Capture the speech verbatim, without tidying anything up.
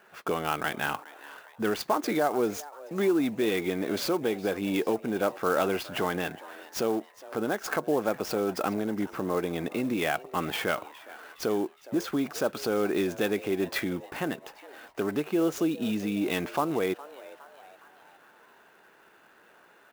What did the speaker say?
going on right now. The response he got was really big, and it was so big that he opened it up for others to join in. So for the next couple of episodes, I'm going to be promoting an indie app on the show. So this week's episode is dedicated to Pennant, the ridiculously easy and fun way